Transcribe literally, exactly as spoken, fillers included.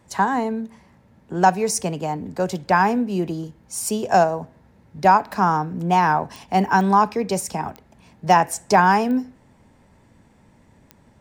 time. Love your skin again. Go to dime beauty co dot com now and unlock your discount. That's Dime